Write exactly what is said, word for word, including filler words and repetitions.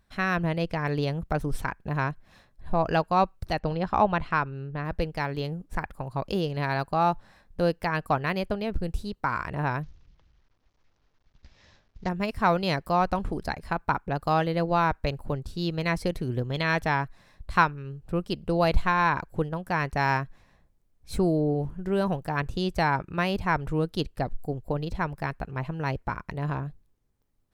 ห้ามนะในการเลี้ยงปศุสัตว์นะคะแล้วก็แต่ตรงนี้เขาเอามาทำนะคะเป็นการเลี้ยงสัตว์ของเขาเองนะคะแล้วก็โดยการก่อนหน้านี้ตรงนี้เป็นพื้นที่ป่านะคะทำให้เขาเนี่ยก็ต้องถูกจ่ายค่าปรับแล้วก็เรียกได้ว่าเป็นคนที่ไม่น่าเชื่อถือหรือไม่น่าจะทำธุรกิจด้วยถ้าคุณต้องการจะชูเรื่องของการที่จะไม่ทำธุรกิจกับกลุ่มคนที่ทำการตัดไม้ทำลายป่านะคะ